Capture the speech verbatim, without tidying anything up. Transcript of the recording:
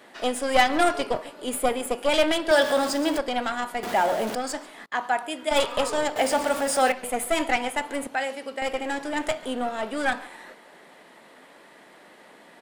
en su diagnóstico y se dice qué elemento del conocimiento tiene más afectado. Entonces, a partir de ahí, esos, esos profesores se centran en esas principales dificultades que tienen los estudiantes y nos ayudan